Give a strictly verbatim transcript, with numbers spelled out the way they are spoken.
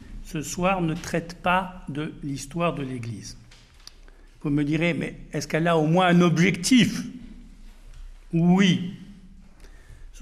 ce soir ne traite pas de l'histoire de l'Église. Vous me direz, mais est-ce qu'elle a au moins un objectif? Oui.